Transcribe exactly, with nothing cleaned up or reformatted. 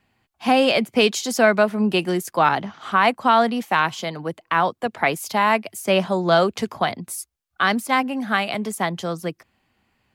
Hey, it's Paige DeSorbo from Giggly Squad. High quality fashion without the price tag. Say hello to Quince. I'm snagging high-end essentials like